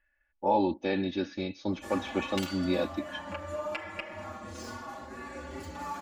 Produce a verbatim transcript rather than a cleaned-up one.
Polo, o ténis, assim, são desportos bastante mediáticos.